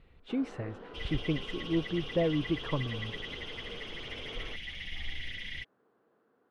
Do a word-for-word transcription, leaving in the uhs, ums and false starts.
She says she thinks it will be very becoming.